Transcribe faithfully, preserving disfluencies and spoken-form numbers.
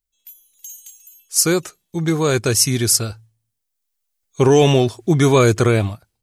Сет убивает Осириса. Ромул убивает Рема.